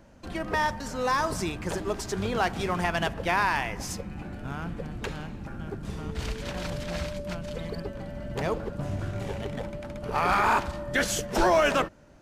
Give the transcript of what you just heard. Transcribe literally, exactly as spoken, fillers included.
Your math is lousy, because it looks to me like you don't have enough guys. Huh? Nope. Ah! Destroy the